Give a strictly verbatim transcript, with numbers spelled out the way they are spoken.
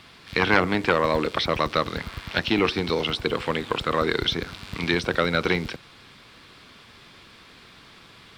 Es realmente agradable pasar la tarde, aquí en los ciento dos estereofónicos de Radio Odisea, de esta cadena treinta.